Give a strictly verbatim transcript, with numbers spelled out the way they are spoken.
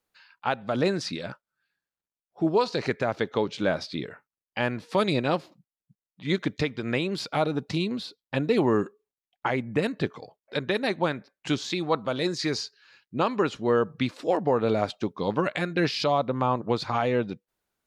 at Valencia, who was the Getafe coach last year. And funny enough, you could take the names out of the teams, and they were identical. And then I went to see what Valencia's numbers were before Bordalás took over, and their shot amount was higher. The